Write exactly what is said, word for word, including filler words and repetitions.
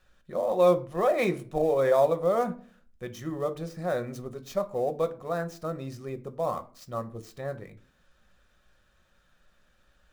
"You're a brave boy, Oliver." The Jew rubbed his hands with a chuckle, but glanced uneasily at the box, notwithstanding.